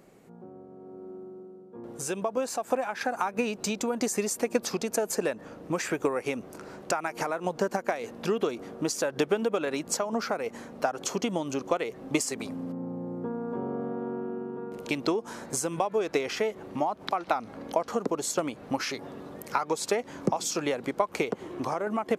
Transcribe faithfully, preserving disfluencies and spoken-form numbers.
Zimbabwe সফরে আসার আগেই টি টোয়েন্টি সিরিজ থেকে ছুটি চেয়েছিলেন মুশফিকুর রহিম। টানা খেলার মধ্যে থাকায় দ্রুতই মিস্টার ডিপেন্ডেবলের ইচ্ছা অনুসারে তার ছুটি মঞ্জুর করে বিসিবি। কিন্তু জিম্বাবুয়েতে এসে মত পাল্টান কঠোর পরিশ্রমী মুশফিক। আগস্টে অস্ট্রেলিয়ার বিপক্ষে ঘরের মাঠে